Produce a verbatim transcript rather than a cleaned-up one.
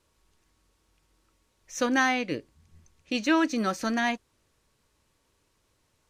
備える、非常時の備え。